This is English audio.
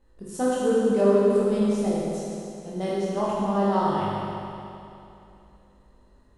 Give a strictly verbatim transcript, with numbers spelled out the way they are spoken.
But such wouldn't go in for many saints, and that is not my line.